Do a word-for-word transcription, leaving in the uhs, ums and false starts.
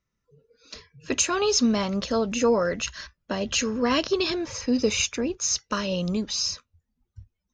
Vetroni's men kill George by dragging him through the streets by a noose.